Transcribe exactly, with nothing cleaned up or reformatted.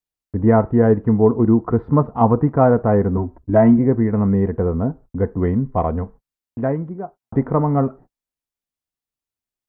വിദ്യാർത്ഥിയായിരിക്കുമ്പോൾ ഒരു ക്രിസ്മസ് അവധിക്കാലത്തായിരുന്നു ലൈംഗിക പീഡനം നേരിട്ടതെന്ന് ഗട്ട്വെയ്ൻ പറഞ്ഞു. ലൈംഗിക അതിക്രമങ്ങൾ